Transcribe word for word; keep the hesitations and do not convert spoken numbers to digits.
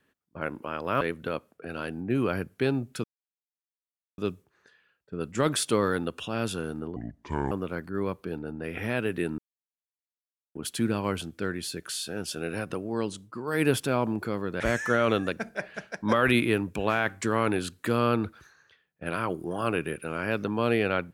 my, my allowance saved up, and I knew I had been to the to the drugstore in the plaza in the little town that I grew up in, and they had it in, it was two dollars and thirty-six cents, and it had the world's greatest album cover, the background, and the Marty in black drawing his gun, and I wanted it, and I had the money, and I